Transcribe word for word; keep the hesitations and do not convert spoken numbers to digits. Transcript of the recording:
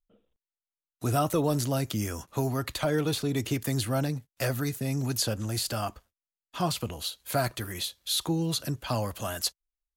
Without the ones like you, who work tirelessly to keep things running, everything would suddenly stop. Hospitals, factories, schools, and power plants,